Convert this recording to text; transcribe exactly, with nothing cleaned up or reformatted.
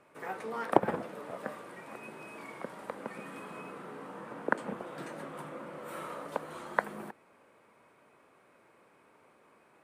Got a lot.